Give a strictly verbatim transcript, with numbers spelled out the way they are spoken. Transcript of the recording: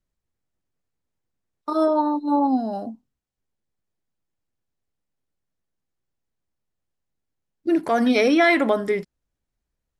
어, 그러니까 아니 에이아이로 만들지.